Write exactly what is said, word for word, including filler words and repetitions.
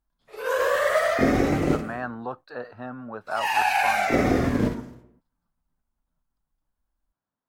The man looked at him without responding.